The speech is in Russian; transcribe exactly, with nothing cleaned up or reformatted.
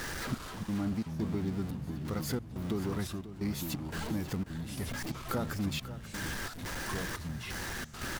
Амбиции были процент долю России довести на этом, как значит, как значит.